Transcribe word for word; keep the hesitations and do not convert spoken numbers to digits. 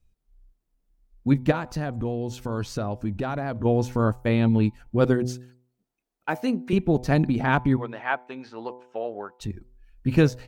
We've got to have goals for ourselves. We've got to have goals for our family, whether it's, I think people tend to be happier when they have things to look forward to. Because